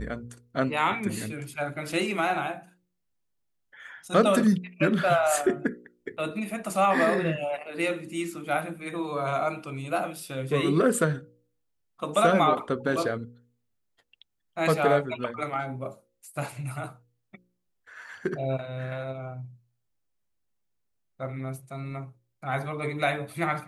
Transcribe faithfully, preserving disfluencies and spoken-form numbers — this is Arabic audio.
انت يا عم انتوني مش انتوني مش كانش هيجي معايا، انا عارف. بس انت وديتني انتوني في يا حته، نهار أسود. وديتني في حته صعبه قوي. ريال بيتيس ومش عارف ايه، وانتوني لا مش مش هيجي. والله سهل. خد بالك سهل مع. طب ماشي يا عم. ماشي يا حط عم، لاعب في انا دماغك. معاك بقى، استنى. آه، استنى استنى. انا عايز برضه اجيب لعيبه، مش عارف